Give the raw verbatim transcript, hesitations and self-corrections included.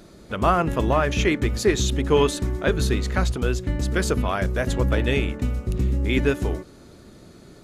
Demand for live sheep exists because overseas customers specify that's what they need, either for